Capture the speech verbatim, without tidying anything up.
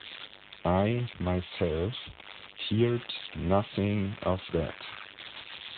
I myself heard nothing of that.